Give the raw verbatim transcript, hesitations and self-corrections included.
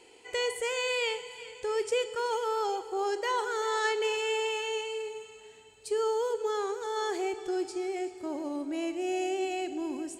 से तुझको खुदा ने चूमा है, तुझको मेरे मुस्तफा